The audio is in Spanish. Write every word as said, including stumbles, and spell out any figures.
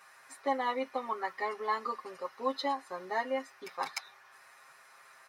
Visten hábito monacal blanco con capucha, sandalias y faja.